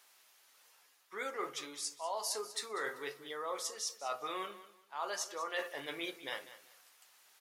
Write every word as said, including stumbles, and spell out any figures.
Brutaljuice also toured with Neurosis, Baboon, Alice Donut and the Meatmen.